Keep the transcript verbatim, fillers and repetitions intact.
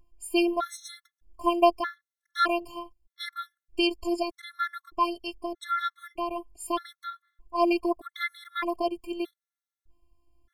ସେ ମସଜିଦ୍, ଖଣ୍ଡକ, ଆରଘ ଏବଂ ତୀର୍ଥଯାତ୍ରୀମାନଙ୍କ ପାଇଁ ଏକ ଜଳ ଭଣ୍ଡାର ସମେତ ଅନେକ କୋଠା ନିର୍ମାଣ କରିଥିଲେ।